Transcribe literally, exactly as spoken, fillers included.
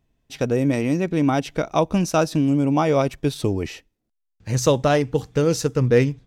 da emergência climática alcançasse um número maior de pessoas. Ressaltar a importância também